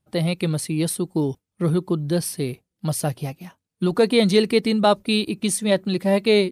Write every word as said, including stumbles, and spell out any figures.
ہیں کہ مسیح یسوع کو روح القدس سے مسح کیا گیا۔ لوکا کی انجیل کے تین باب کی اکیسویں آیت میں لکھا ہے کہ